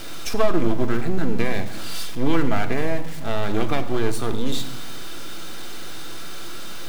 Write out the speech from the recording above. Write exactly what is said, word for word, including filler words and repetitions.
추가로 요구를 했는데 유월 말에 어, 여가부에서 이